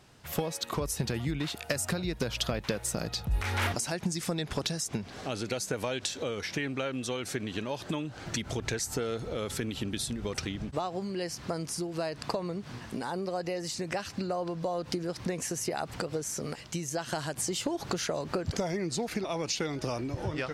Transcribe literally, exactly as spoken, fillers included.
Forst kurz hinter Jülich eskaliert der Streit derzeit. Was halten Sie von den Protesten? Also, dass der Wald äh, stehen bleiben soll, finde ich in Ordnung. Die Proteste äh, finde ich ein bisschen übertrieben. Warum lässt man es so weit kommen? Ein anderer, der sich eine Gartenlaube baut, die wird nächstes Jahr abgerissen. Die Sache hat sich hochgeschaukelt. Da hängen so viele Arbeitsstellen dran. Und ja.